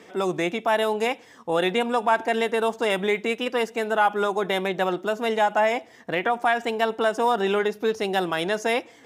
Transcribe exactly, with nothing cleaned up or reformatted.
लोग देख ही पा रहे होंगे। और यदि हम लोग बात कर लेते हैं दोस्तों एबिलिटी की, तो इसके अंदर आप लोगों को डैमेज डबल प्लस मिल जाता है, rate of fire single plus है और रिलोड स्पीड सिंगल माइनस है।